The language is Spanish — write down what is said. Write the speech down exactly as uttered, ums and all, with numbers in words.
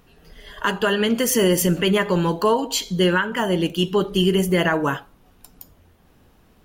Actualmente se desempeña como coach de banca del equipo Tigres de Aragua.